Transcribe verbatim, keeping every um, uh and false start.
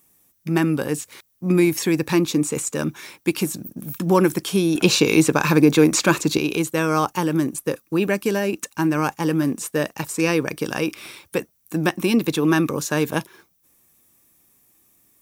members move through the pension system, because one of the key issues about having a joint strategy is there are elements that we regulate and there are elements that F C A regulate, but the, the individual member or saver